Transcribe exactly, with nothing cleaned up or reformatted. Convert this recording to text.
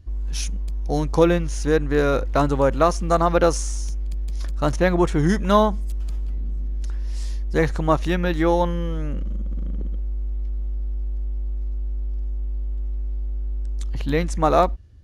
Und Collins werden wir dann soweit lassen. Dann haben wir das Transferangebot für Hübner. sechs Komma vier Millionen. Ich lehne es mal ab.